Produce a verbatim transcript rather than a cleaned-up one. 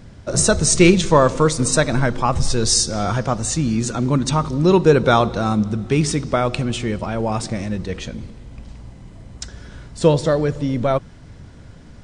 Set the stage for our first and second hypothesis, uh, hypotheses. I'm going to talk a little bit about um, the basic biochemistry of ayahuasca and addiction. So I'll start with the bio